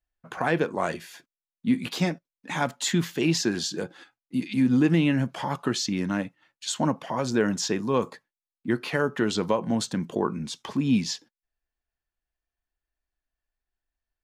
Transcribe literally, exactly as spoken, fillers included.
private life. You, you can't have two faces. Uh, you, you're living in hypocrisy. And I just want to pause there and say, look, your character is of utmost importance. Please